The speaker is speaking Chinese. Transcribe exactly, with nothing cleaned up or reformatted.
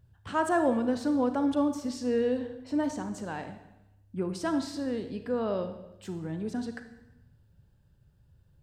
它在我们的生活当中，其实现在想起来，有像是一个主人，又像是